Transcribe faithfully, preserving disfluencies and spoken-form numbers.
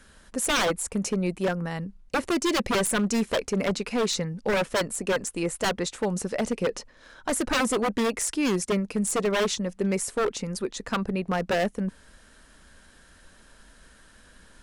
Besides, continued the young man, if there did appear some defect in education, or offence against the established forms of etiquette, I suppose it would be excused in consideration of the misfortunes which accompanied my birth and